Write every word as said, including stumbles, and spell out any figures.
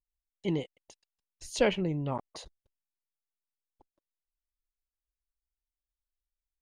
in it. Certainly not.